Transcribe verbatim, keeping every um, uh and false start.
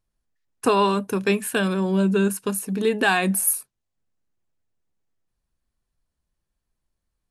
Tô, tô pensando, é uma das possibilidades.